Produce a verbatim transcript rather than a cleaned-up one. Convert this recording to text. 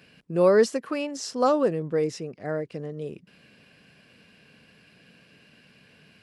Nor is the Queen slow in embracing Eric and Enid.